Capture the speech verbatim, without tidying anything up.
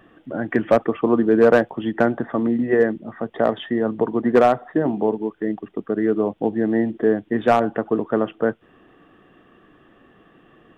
Anche il fatto solo di vedere così tante famiglie affacciarsi al Borgo di Grazia, un borgo che in questo periodo ovviamente esalta quello che è l'aspetto